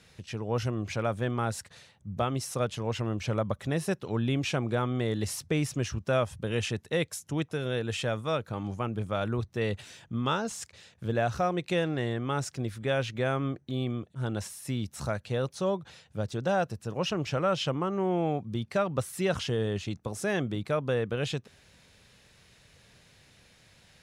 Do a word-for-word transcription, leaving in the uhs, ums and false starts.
של ראש הממשלה ומאסק במשרד של ראש הממשלה בכנסת, עולים שם גם לספייס משותף ברשת אקס, טוויטר לשעבר, כמובן בבעלות מאסק, ולאחר מכן מאסק נפגש גם עם הנשיא יצחק הרצוג, ואת יודעת, אצל ראש הממשלה שמענו בעיקר בשיח ש... שהתפרסם, בעיקר ברשת